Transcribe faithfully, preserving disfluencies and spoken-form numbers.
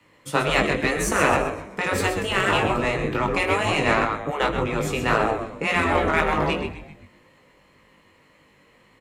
No sabía qué pensar, pero sentía algo dentro que no era una curiosidad, era un remordimiento.